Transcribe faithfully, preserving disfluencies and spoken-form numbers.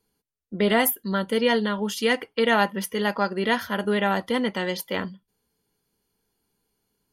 Beraz, material nagusiak erabat bestelakoak dira jarduera batean eta bestean.